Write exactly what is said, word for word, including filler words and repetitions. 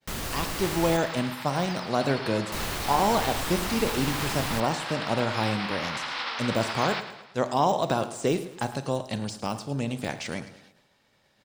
activewear, and fine leather goods, all at fifty to eighty percent less than other high-end brands. And the best part? They're all about safe, ethical, and responsible manufacturing.